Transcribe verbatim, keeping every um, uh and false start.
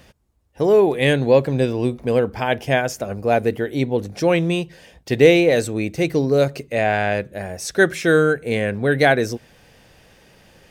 Hello and welcome to the Luke Miller Podcast. I'm glad that you're able to join me today as we take a look at uh, Scripture and where God is